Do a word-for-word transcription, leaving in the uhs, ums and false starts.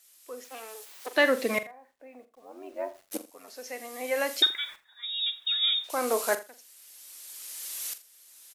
pues Taro tenía a Rini como amiga, no conoce a Serena y a la chica, cuando Haruka